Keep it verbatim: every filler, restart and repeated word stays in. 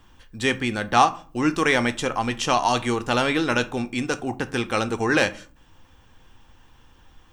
J P Nadda, உள்துறை அமைச்சர் அமித்ஷா ஆகியோர் தலைமையில் நடக்கும் இந்த கூட்டத்தில் கலந்து கொள்ள